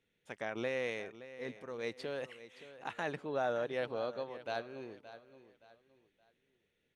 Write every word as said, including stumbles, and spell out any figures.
sacarle el provecho al jugador y al juego como tal.